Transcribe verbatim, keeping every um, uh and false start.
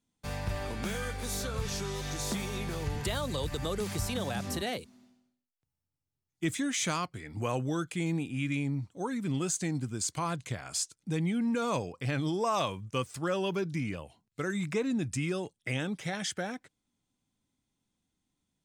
America Social Casino. Download the Moto Casino app today. If you're shopping while working, eating, or even listening to this podcast, then you know and love the thrill of a deal. But are you getting the deal and cash back?